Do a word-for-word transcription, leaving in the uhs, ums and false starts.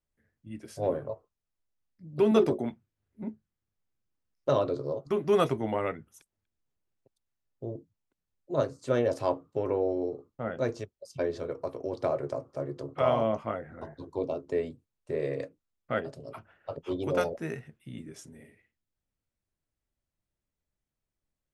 いいですね。はい。どんなとこ、んあ、どうぞ。ど、どんなとこ回られるんですか？まあ、一番いいのは札幌が一番最初で、はい、あと小樽だったりとか、はいはい、函館行って、はい、あとああと右の函館いいですね。